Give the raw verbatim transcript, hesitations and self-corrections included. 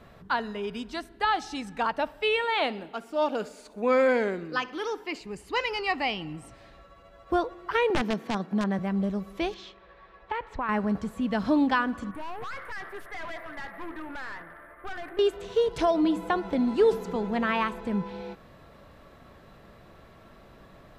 A lady just does. She's got a feeling. A sort of squirm. Like little fish was swimming in your veins. Well, I never felt none of them little fish. That's why I went to see the Hungan today. Why can't you stay away from that voodoo man? Well, at least he told me something useful when I asked him,